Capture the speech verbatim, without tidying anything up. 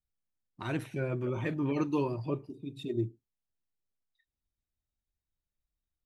عارف، آه، بحب برضه احط سويت شيلي.